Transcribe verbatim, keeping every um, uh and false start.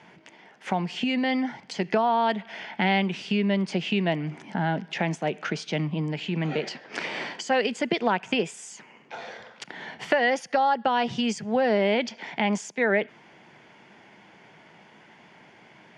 From human to God and human to human. Uh, translate Christian in the human bit. So it's a bit like this. First, God by his word and spirit